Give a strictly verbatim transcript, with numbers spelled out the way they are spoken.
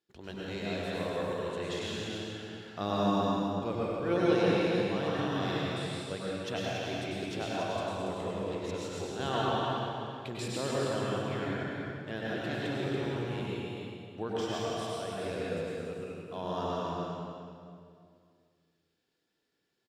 implementing A I for our organization. Um, but really, in my mind, like the chat G P T, the chatbot is more totally accessible now, can start down here, and I can't tell you how many workshops I give on